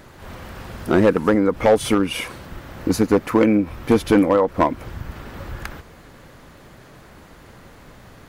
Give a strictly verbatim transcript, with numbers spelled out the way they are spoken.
I had to bring the pulsers. This is a twin piston oil pump.